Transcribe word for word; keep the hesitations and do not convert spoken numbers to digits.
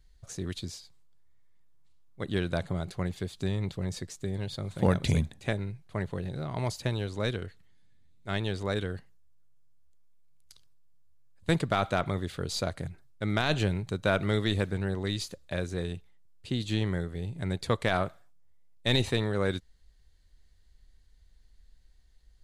which is, what year did that come out? twenty fifteen, twenty sixteen or something? fourteen. Like ten, twenty fourteen. Almost ten years later, nine years later. Think about that movie for a second. Imagine that that movie had been released as a P G movie and they took out anything related